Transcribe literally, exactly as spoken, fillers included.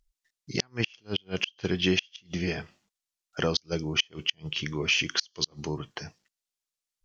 Ja myślę, że czterdzieści dwie. Rozległ się cienki głosik spoza burty.